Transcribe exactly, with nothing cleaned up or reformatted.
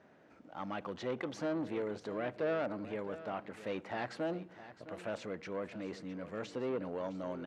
I'm Michael Jacobson, Vera's director, and I'm here with Doctor Faye Taxman, a professor at George Mason University and a well-known